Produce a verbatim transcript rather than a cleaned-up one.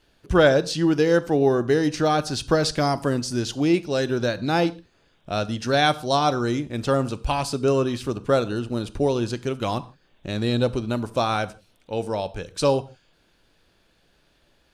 Preds, you were there for Barry Trotz's press conference this week. Later that night, uh, the draft lottery in terms of possibilities for the Predators went as poorly as it could have gone, and they end up with the number five overall pick. So